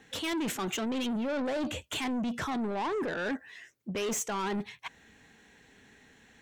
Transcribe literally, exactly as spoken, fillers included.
can be functional, meaning your leg can become longer based on